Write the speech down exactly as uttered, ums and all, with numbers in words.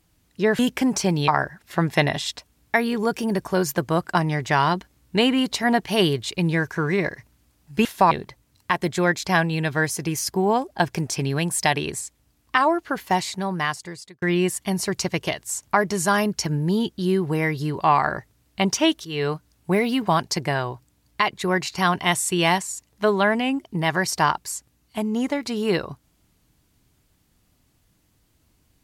Your feet continue far from finished. Are you looking to close the book on your job? Maybe turn a page in your career? Be followed at the Georgetown University School of Continuing Studies. Our professional master's degrees and certificates are designed to meet you where you are and take you where you want to go. At Georgetown S C S, the learning never stops, and neither do you.